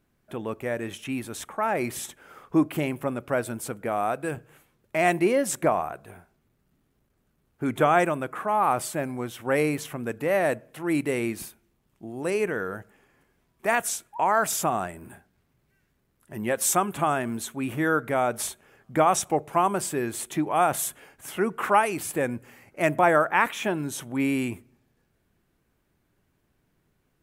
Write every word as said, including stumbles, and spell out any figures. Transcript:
to look at is Jesus Christ, who came from the presence of God and is God, who died on the cross and was raised from the dead three days later. That's our sign. And yet sometimes we hear God's gospel promises to us through Christ, and, and by our actions we